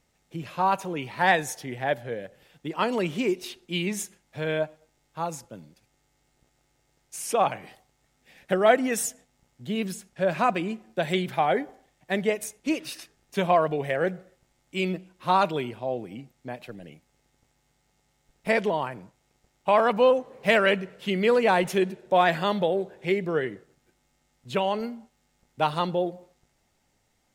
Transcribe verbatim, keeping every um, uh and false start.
He heartily has to have her. The only hitch is her husband. So, Herodias gives her hubby the heave-ho and gets hitched to horrible Herod in hardly holy matrimony. Headline: Horrible Herod humiliated by humble Hebrew. John, the humble,